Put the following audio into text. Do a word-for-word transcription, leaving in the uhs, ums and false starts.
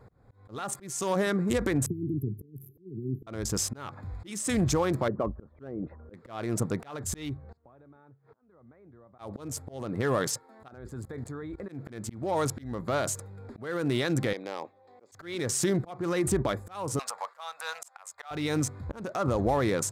Last we saw him, he had been turned into Thanos' snap. He's soon joined by Doctor Strange, the Guardians of the Galaxy, Spider-Man, and the remainder of our once fallen heroes. Thanos' victory in Infinity War has been reversed. We're in the endgame now. The screen is soon populated by thousands of Wakandans, Asgardians, and other warriors.